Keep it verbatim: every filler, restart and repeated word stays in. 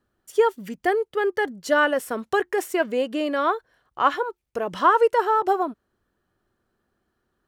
अद्य वितन्त्वन्तर्जालसम्पर्कस्य वेगेन अहं प्रभावितः अभवम्।